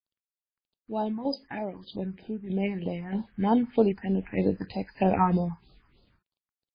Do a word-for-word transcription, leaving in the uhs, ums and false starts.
While most arrows went through the main layer, none fully penetrated the textile armor.